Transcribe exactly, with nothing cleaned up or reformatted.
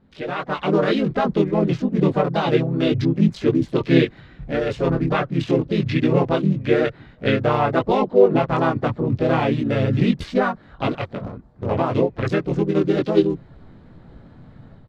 Allora io intanto vi voglio subito far dare un giudizio, visto che eh, sono arrivati i sorteggi d'Europa League eh, da, da poco. L'Atalanta affronterà il Lipsia. Allora, vado? Presento subito il direttore.